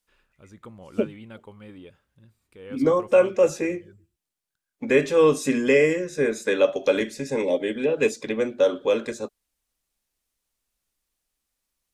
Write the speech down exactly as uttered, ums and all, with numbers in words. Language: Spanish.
Así como La Divina Comedia, ¿eh? Que es No otro tanto fraude así. también. De hecho, si lees este, el Apocalipsis en la Biblia, describen tal cual que